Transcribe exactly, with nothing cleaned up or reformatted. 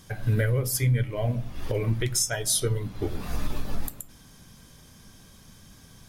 I'd never seen a long Olympic-sized swimming pool.